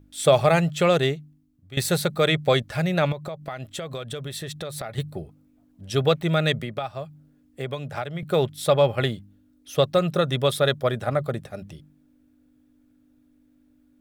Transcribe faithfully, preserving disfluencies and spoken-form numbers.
ସହରାଞ୍ଚଳରେ, ବିଶେଷକରି ପୈଥାନୀ ନାମକ ପାଞ୍ଚ ଗଜବିଶିଷ୍ଟ ଶାଢ଼ୀକୁ ଯୁବତୀମାନେ ବିବାହ ଏବଂ ଧାର୍ମିକ ଉତ୍ସବ ଭଳି ସ୍ୱତନ୍ତ୍ର ଦିବସରେ ପରିଧାନ କରିଥାନ୍ତି ।